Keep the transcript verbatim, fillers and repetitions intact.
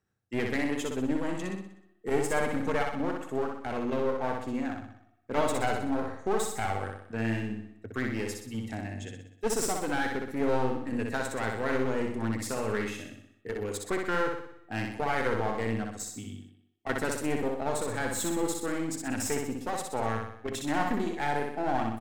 The advantage of the new engine is that it can put out more torque at a lower R P M. It also has more horsepower than the previous V ten engine. This is something that I could feel in the test drive right away during acceleration. It was quicker and quieter while getting up to speed. Our test vehicle also had Sumo springs and a Safety Plus bar, which now can be added on